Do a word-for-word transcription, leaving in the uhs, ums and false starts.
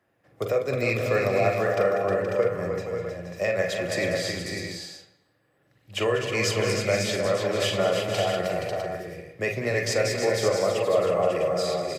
without the need for an elaborate darkroom equipment and expertise. George Eastman's invention revolutionized photography, making it accessible to a much broader audience.